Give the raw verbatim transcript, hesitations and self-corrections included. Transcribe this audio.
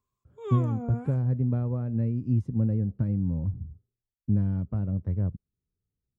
Ngayon, pagka halimbawa naiisip mo na yung time mo na parang teka,